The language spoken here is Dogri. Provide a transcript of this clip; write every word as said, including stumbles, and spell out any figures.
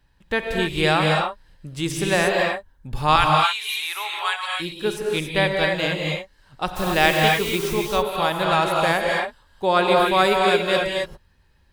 ढट्ठी गेआ जिसलै भारती ज़ीरो पॉइंट इक सकिंटै कन्नै एथलैटिक विश्व कप फाइनल आस्तै क्वालीफाई करने